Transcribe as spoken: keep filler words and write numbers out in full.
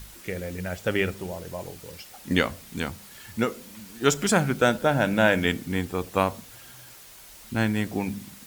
eli näistä virtuaalivaluutoista. Joo, joo. No, jos pysähdytään tähän näin, niin, niin tota, näin niin kuin